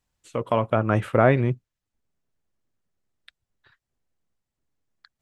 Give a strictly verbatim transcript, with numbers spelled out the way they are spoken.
Só colocar na airfry, né?